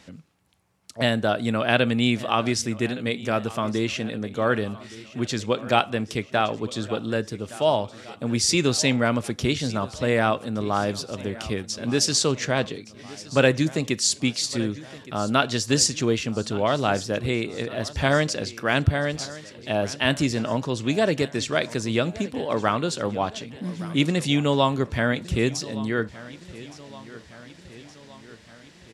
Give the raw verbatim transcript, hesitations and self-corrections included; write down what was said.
And, uh, you know, Adam and Eve obviously didn't make God the foundation in the garden, which is what got them kicked out, which is what led to the fall. And we see those same ramifications now play out in the lives of their kids. And this is so tragic. But I do think it speaks to uh, not just this situation, but to our lives that, hey, as parents, as grandparents, as aunties and uncles, we got to get this right because the young people around us are watching. Mm-hmm. Even if you no longer parent kids and you're